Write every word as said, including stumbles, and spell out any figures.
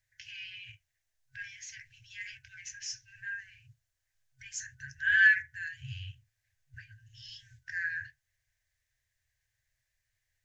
que vaya a ser mi viaje por esa zona de, de Santa Marta, de Huayno Inca,